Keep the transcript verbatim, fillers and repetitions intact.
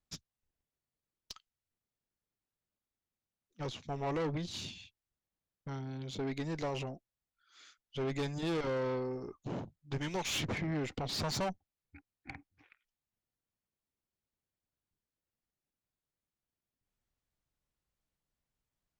À ce moment-là, oui, euh, j'avais gagné de l'argent. J'avais gagné, euh, de mémoire, je sais plus, je pense cinq cents.